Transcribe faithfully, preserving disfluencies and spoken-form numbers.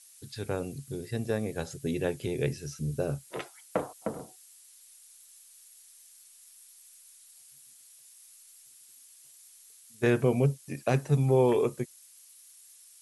저랑 그 현장에 가서도 일할 기회가 있었습니다. 네, 뭐, 뭐, 하여튼 뭐 어떻게